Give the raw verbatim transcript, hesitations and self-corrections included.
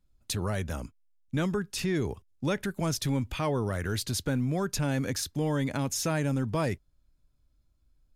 to ride them. Number two, Lectric wants to empower riders to spend more time exploring outside on their bike.